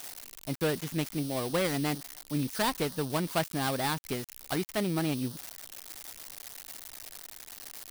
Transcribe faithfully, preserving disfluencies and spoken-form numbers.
And so it just makes me more aware. And then when you track it, the one question I would ask is, are you spending money on you?